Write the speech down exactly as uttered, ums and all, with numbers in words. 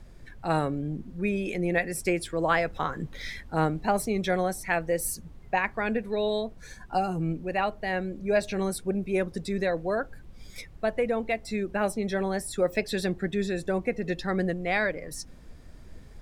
um, we in the United States rely upon. Um, Palestinian journalists have this backgrounded role. Um, without them, U S journalists wouldn't be able to do their work. But they don't get to, Palestinian journalists who are fixers and producers don't get to determine the narratives